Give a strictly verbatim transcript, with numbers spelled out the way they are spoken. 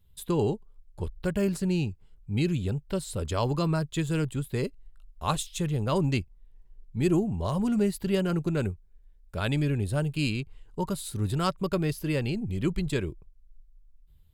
తో కొత్త టైల్స్ని మీరు ఎంత సజావుగా మ్యాచ్ చేసారో చూస్తే ఆశ్చర్యంగా ఉంది! మీరు మామూలు మేస్త్రి అని అనుకున్నాను, కానీ మీరు నిజానికి ఒక సృజనాత్మక మేస్త్రి అని నిరూపించారు.